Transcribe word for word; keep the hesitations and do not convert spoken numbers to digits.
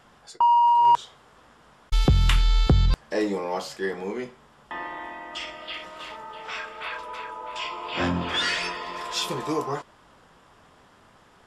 That's a question. Hey, you wanna watch a scary movie? She's gonna do it, bro.